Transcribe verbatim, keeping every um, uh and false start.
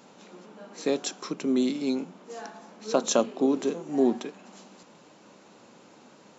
That put me in such a good mood.